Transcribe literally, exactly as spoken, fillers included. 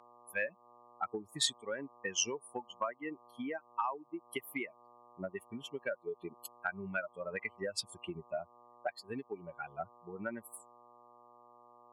Β. Ακολουθεί Citroën, Peugeot, Volkswagen, Kia, Audi και Fiat. Να διευκρινίσουμε κάτι, ότι τα νούμερα τώρα, δέκα χιλιάδες αυτοκίνητα, εντάξει, δεν είναι πολύ μεγάλα. Μπορεί να είναι